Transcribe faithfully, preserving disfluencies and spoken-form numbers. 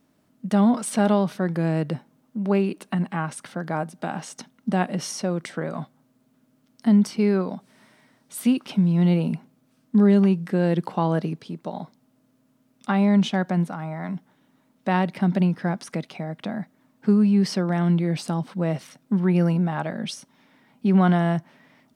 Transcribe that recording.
Don't settle for good. Wait and ask for God's best. That is so true. And two, seek community, really good quality people. Iron sharpens iron. Bad company corrupts good character. Who you surround yourself with really matters. You want to